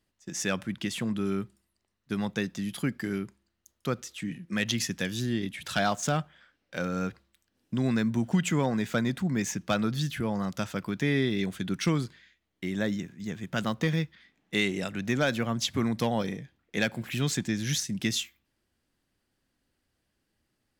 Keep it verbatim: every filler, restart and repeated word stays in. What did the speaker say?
C'est, c'est un peu une question de, de mentalité du truc. Euh, toi, tu, Magic, c'est ta vie et tu tryhards ça. Euh, nous, on aime beaucoup, tu vois, on est fan et tout, mais c'est pas notre vie, tu vois. On a un taf à côté et on fait d'autres choses. Et là, il n'y avait pas d'intérêt. Et le débat a duré un petit peu longtemps. Et, et la conclusion, c'était juste, c'est une question.